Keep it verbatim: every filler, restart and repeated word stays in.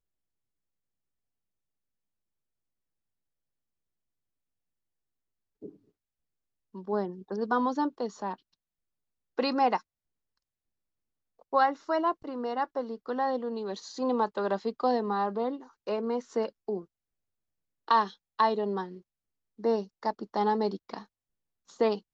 Bueno, entonces vamos a empezar. Primera, ¿cuál fue la primera película del universo cinematográfico de Marvel M C U? A. Iron Man. B. Capitán América. C.